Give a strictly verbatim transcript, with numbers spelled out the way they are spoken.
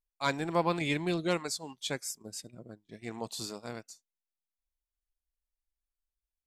Anneni babanı yirmi yıl görmesen unutacaksın mesela bence. yirmi otuz yıl, evet.